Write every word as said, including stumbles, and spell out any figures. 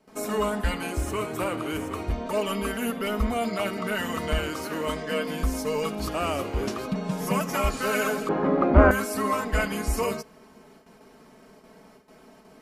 Suanganiso tabe, kolonilibe mwana neuna suanganiso tabe, so tabe, suanganiso.